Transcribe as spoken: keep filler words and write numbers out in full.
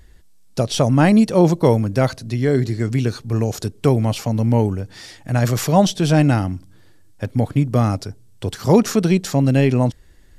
Dat zal mij niet overkomen, dacht de jeugdige wielerbelofte Thomas van der Molen en hij verfranste zijn naam. Het mocht niet baten, tot groot verdriet van de Nederlandse